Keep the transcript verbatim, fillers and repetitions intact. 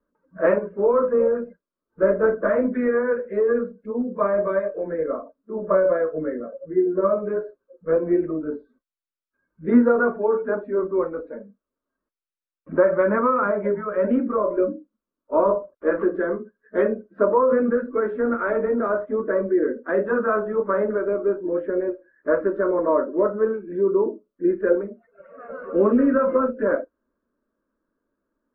And fourth is that the time period is two pi by omega. two pi by omega. We'll learn this when we'll do this. These are the four steps you have to understand. That whenever I give you any problem of S H M, and suppose in this question I didn't ask you time period, I just asked you find whether this motion is S H M or not. What will you do? Please tell me. Only the first step.